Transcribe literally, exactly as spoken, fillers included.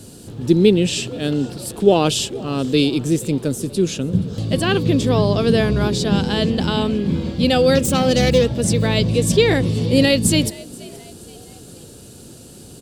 diminish and squash uh, the existing constitution. It's out of control over there in Russia, and um, you know, we're in solidarity with Pussy Riot because here in the United States